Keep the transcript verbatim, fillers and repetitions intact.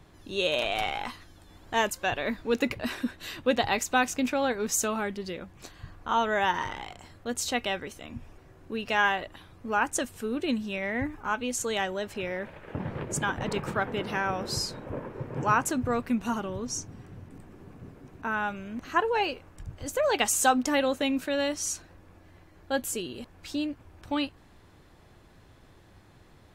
Yeah, that's better. With the with the Xbox controller, it was so hard to do. All right, let's check everything. We got lots of food in here. Obviously, I live here. It's not a decrepit house. Lots of broken bottles. Um, how do I... Is there like a subtitle thing for this? Let's see. P point...